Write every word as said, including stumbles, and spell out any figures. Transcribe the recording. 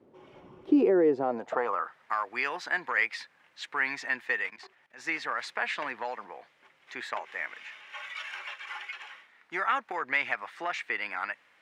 Key areas on the trailer are wheels and brakes, springs and fittings, as these are especially vulnerable to salt damage. Your outboard may have a flush fitting on it